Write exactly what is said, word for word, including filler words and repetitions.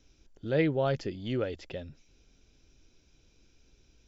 Lay white at U eight again.